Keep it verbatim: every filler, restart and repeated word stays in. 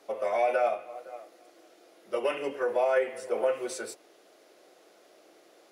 wa ta'ala, the one who provides, the one who sustains.